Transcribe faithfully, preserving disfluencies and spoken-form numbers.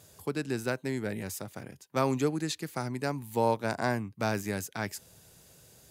خودت لذت نمیبری از سفرت. و اونجا بودش که فهمیدم واقعاً بعضی از عکس